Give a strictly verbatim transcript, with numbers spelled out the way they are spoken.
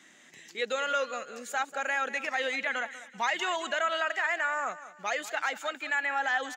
ये दोनों लोग साफ कर रहे हैं और देखिए भाई ईटा ढो रहा है। भाई जो उधर वाला लड़का है ना भाई उसका आईफोन किनाने वाला है,